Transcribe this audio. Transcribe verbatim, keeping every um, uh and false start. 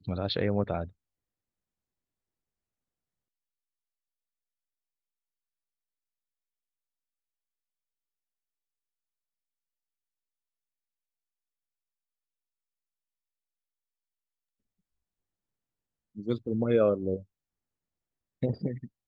ملهاش اي متعه دي. نزلت الميه ولا ايه؟